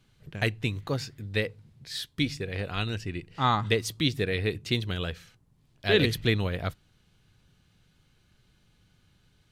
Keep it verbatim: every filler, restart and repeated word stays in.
I think because that speech that I heard, Arnold said it. Ah. That speech that I heard changed my life. Really? I'll explain why. After